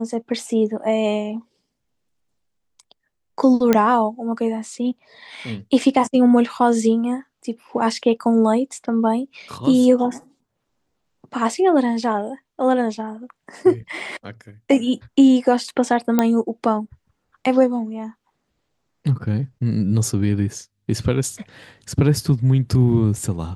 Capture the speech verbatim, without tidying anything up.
mas é parecido, é colorau, uma coisa assim, hum. e fica assim um molho rosinha, tipo, acho que é com leite também. Rosa? E eu gosto, pá, assim alaranjada, alaranjada. Okay. Okay. e, e gosto de passar também o, o pão, é bem bom, yeah. Ok, não sabia disso. Isso parece, isso parece tudo muito, sei lá,